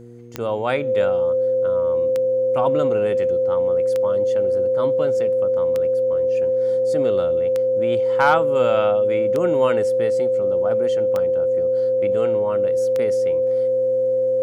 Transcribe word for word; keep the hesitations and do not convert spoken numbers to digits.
to avoid uh, um, problem related to thermal expansion, which is the compensate for thermal expansion. Similarly, we have uh, we don't want a spacing from the vibration point of view, we don't want a spacing.